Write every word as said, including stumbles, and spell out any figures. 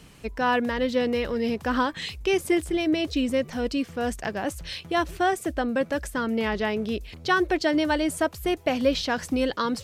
Car manager ने उन्हें कहा कि इस सिलसिले में चीजें इकतीस अगस्त या एक सितंबर तक सामने आ जाएंगी। चांद पर चलने वाले सबसे पहले शख्स नील आर्मस्ट्रॉन्ग